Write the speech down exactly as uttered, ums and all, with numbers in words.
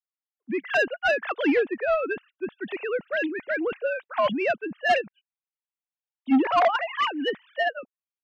Because a couple of years ago, this, this particular friend, my friend Melissa, called me up and said, you know, I have this set of